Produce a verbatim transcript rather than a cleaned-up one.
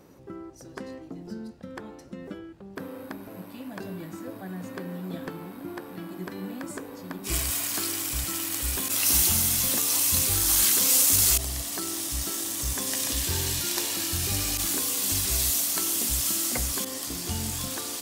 sos cili dan sos tomato. Okey, macam biasa panaskan minyak dulu dan kita tumis cili paste.